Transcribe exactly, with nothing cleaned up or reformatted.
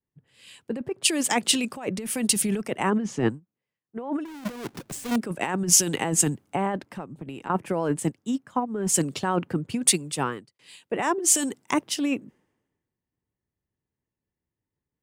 But the picture is actually quite different if you look at Amazon. Normally, you don't think of Amazon as an ad company. After all, it's an e-commerce and cloud computing giant. But Amazon actually